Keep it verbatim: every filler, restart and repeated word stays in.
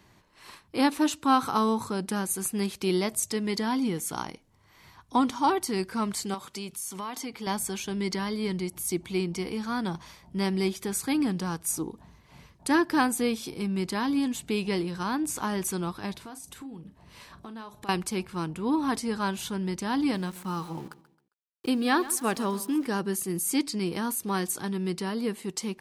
Er versprach auch, dass es nicht die letzte Medaille sei. Und heute kommt noch die zweite klassische Medaillendisziplin der Iraner, nämlich das Ringen dazu. Da kann sich im Medaillenspiegel Irans also noch etwas tun. Und auch beim Taekwondo hat Iran schon Medaillenerfahrung. Im Jahr zweitausend gab es in Sydney erstmals eine Medaille für Taekwondo.